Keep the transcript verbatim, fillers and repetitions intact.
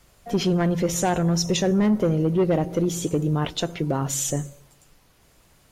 si manifestarono specialmente nelle due caratteristiche di marcia più basse.